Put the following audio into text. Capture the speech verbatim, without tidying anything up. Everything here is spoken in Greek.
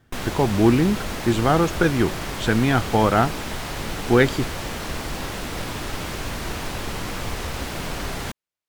bullying εις βάρος παιδιού σε μια χώρα που έχει